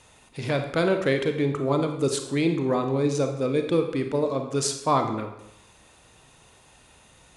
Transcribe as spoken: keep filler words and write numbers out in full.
He had penetrated into one of the screened runways of the little people of this Sphagna.